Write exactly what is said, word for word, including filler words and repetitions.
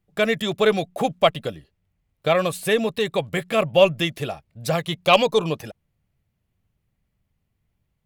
ଦୋକାନୀଟି ଉପରେ ମୁଁ ଖୁବ୍ ପାଟି କଲି, କାରଣ ସେ ମୋତେ ଏକ ବେକାର ବଲ୍‌ବ ଦେଇଥିଲା ଯାହାକି କାମ କରୁନଥିଲା।